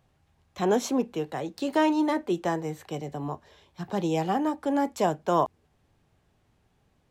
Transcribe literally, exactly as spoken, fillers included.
楽しみっていうか生きがいになっていたんですけれども、やっぱりやらなくなっちゃうと